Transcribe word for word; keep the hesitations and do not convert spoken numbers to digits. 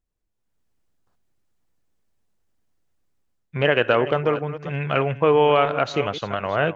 Mira que está buscando algún, algún juego a- así más o menos, ¿eh?